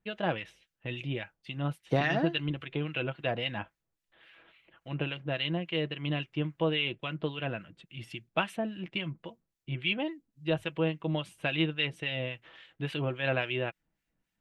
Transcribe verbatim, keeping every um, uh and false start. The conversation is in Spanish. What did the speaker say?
Y otra vez, el día. Si no, si no se ¿Ya? termina, porque hay un reloj de arena. Un reloj de arena que determina el tiempo de cuánto dura la noche. Y si pasa el tiempo y viven, ya se pueden como salir de ese, de eso y volver a la vida.